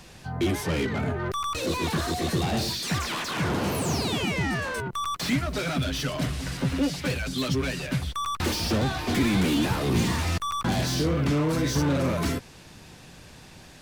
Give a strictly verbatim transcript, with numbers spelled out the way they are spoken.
F M. Flash. Si no t'agrada això, opera't les orelles. Soc criminal. Això no és una ràdio.